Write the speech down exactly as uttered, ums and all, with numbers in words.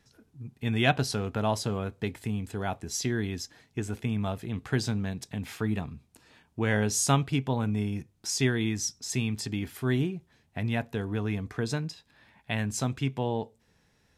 in the episode, but also a big theme throughout this series, is the theme of imprisonment and freedom. Whereas some people in the series seem to be free, and yet they're really imprisoned. And some people